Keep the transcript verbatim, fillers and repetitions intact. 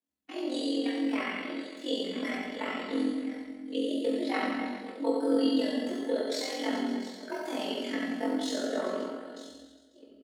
Cái gì tất cả thì mạnh lại đi. Ý tưởng rằng một người nhận thức được sai lầm có thể thành tâm sửa đổi.